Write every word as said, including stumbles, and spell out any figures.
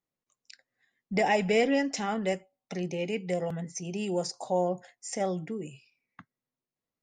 The Iberian town that predated the Roman city was called Seldui.